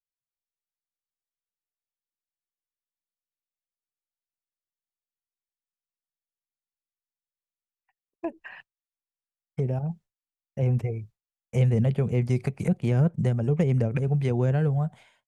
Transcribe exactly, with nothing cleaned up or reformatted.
Thì đó, em thì em thì nói chung em chưa có ký ức gì hết, để mà lúc đó em đợt đó em cũng về quê đó luôn á.